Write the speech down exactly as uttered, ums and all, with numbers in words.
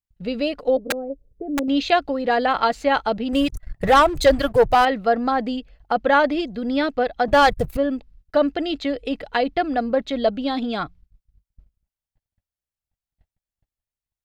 विवेक ओबेराय ते मनीशा कोइराला आसेआ अभिनीत रामचन्द्र गोपाल वर्मा दी अपराधी दुनिया पर अधारत फिल्म कंपनी च इक आइटम नंबर च लब्भियां हियां।